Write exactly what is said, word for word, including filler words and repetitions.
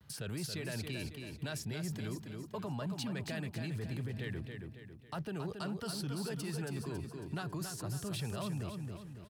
Service చేయడానికి నా స్నేహితుడు ఒక మంచి మెకానిక్ ని వెతికి పెట్టాడు. అతను అంత సులువుగా చేసినందుకు నాకు సంతోషంగా ఉంది.